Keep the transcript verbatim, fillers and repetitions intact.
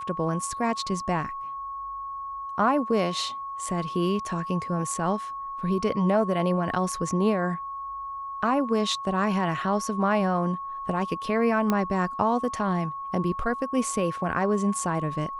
uncomfortable and scratched his back. "I wish," said he, talking to himself, for he didn't know that anyone else was near, "I wished that I had a house of my own that I could carry on my back all the time and be perfectly safe when I was inside of it."